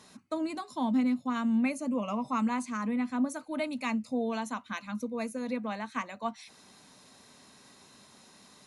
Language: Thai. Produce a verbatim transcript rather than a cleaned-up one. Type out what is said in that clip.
ตรงนี้ต้องขออภัยในความไม่สะดวกแล้วก็ความล่าช้าด้วยนะคะ เมื่อสักครู่ได้มีการโทรศัพท์หาทางซูเปอร์ไวเซอร์เรียบร้อยแล้วค่ะ แล้วก็